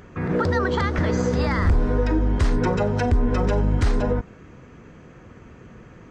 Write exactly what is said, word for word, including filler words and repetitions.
不这么穿可惜啊。